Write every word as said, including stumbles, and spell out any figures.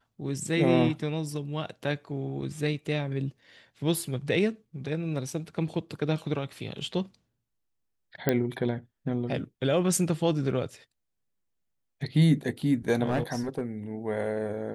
وازاي اه. تنظم وقتك وازاي تعمل. فبص، مبدئيا مبدئيا انا رسمت كام خطة كده، هاخد رأيك فيها. قشطة؟ حلو الكلام، يلا بينا. حلو. الاول بس، انت فاضي دلوقتي؟ اكيد اكيد انا معاك خلاص. عامه.